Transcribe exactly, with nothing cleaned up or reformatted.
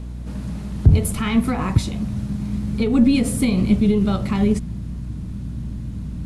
It's time for action. It would be a sin if you didn't vote Kylie